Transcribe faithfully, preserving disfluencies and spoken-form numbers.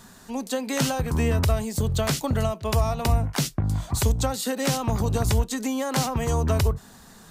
ਨੂੰ ਚੰਗੇ ਲੱਗਦੇ ਆ ਤਾਂ ਹੀ ਸੋਚਾਂ ਕੁੰਡਲਾਂ ਪਵਾ ਲਵਾਂ ਸੋਚਾਂ ਸ਼ਰਿਆਮ ਹੋ ਜਾ ਸੋਚਦੀਆਂ ਨਾ ਮੈਂ ਉਹਦਾ